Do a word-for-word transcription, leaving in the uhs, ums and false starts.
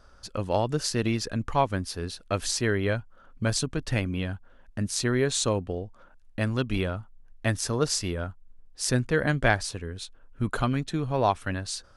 of all the cities and provinces of Syria, Mesopotamia, and Syria Sobal, and Libya, and Cilicia, sent their ambassadors, who coming to Holofernes